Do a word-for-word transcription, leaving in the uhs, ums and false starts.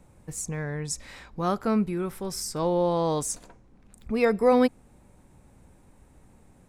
listeners. Welcome, beautiful souls. We are growing